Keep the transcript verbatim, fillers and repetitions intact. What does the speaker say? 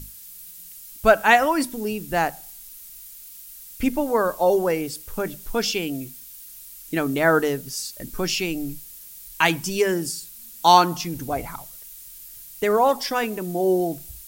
But I always believed that people were always put, pushing, you know, narratives and pushing ideas onto Dwight Howard. They were all trying to mold